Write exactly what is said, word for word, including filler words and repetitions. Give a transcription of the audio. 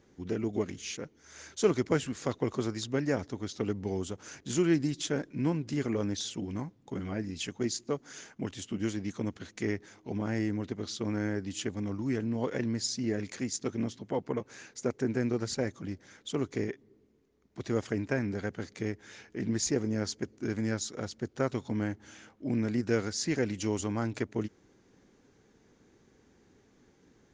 lo guarisce, solo che poi fa qualcosa di sbagliato questo lebbroso. Gesù gli dice non dirlo a nessuno. Come mai gli dice questo? Molti studiosi dicono perché ormai molte persone dicevano lui è il, nuovo, è il Messia, è il Cristo che il nostro popolo sta attendendo da secoli, solo che poteva fraintendere, perché il Messia veniva, aspett- veniva aspettato come un leader sì religioso ma anche politico.